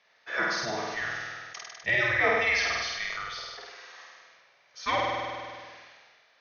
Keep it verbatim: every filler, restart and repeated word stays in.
Excellent. And we got these for the speakers. So,